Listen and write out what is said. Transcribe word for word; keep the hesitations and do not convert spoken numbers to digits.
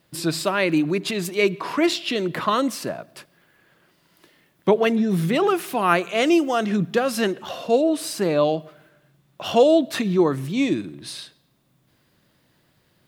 society, which is a Christian concept. But when you vilify anyone who doesn't wholesale hold to your views,